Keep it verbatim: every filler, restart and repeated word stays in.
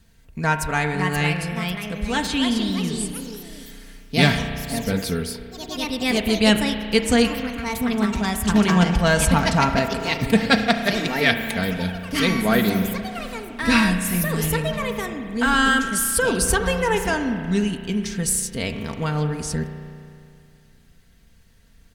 That's what I really That's liked. What I liked. The plushies. Yeah, yeah. Spencer's. Yep, yep, yep, yep, yep, yep. It's like, it's like twenty-one plus Hot twenty-one Topic. plus Hot Topic. yeah. yeah, kinda. Same lighting. God, uh, same so, lighting. something that I found really um, interesting. So, something that I found really interesting while researching.